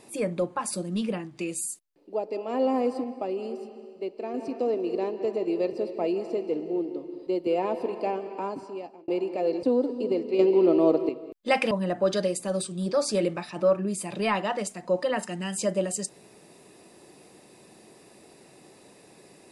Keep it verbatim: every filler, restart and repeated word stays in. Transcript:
siendo paso de migrantes. Guatemala es un país de tránsito de migrantes de diversos países del mundo, desde África, Asia, América del Sur y del Triángulo Norte. La creación con el apoyo de Estados Unidos y el embajador Luis Arriaga destacó que las ganancias de las